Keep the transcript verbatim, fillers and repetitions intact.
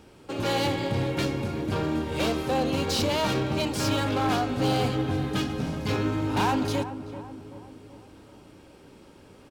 è felice insieme a me. Anche